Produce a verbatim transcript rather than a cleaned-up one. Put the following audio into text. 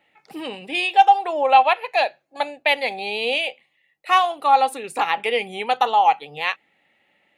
หือ พี่ก็ต้องดูแล้วว่า ถ้าเกิดมันเป็นอย่างงี้ ถ้าองค์กรเราสื่อสารกันอย่างงี้มาตลอด อย่างเงี้ย